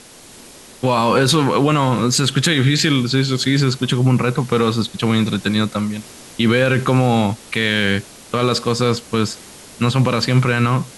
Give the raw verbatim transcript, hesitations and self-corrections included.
Wow, eso, bueno, se escucha difícil, sí, sí, sí, se escucha como un reto, pero se escucha muy entretenido también. Y ver como que todas las cosas, pues, no son para siempre, ¿no?